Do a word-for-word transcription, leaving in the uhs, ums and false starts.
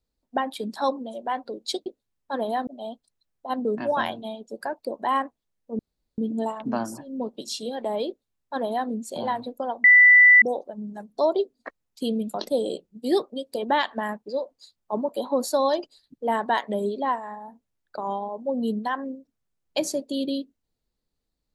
ban truyền thông này, ban tổ chức, sau đấy là này, ban đối À ngoại vâng, này, rồi các kiểu ban. Rồi mình làm, mình vâng, xin một vị trí ở đấy. Sau đấy là mình sẽ làm vâng, cho câu lạc bộ và mình làm tốt ý. Thì mình có thể, ví dụ như cái bạn mà, ví dụ có một cái hồ sơ ấy, là bạn đấy là có một nghìn năm ét xê tê đi,